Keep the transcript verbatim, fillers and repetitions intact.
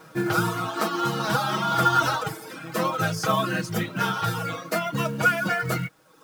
Ah, corazones brindaron.